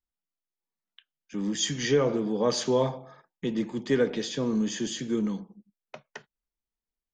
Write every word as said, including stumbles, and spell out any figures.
Je vous suggère de vous rasseoir et d'écouter la question de Monsieur Suguenot.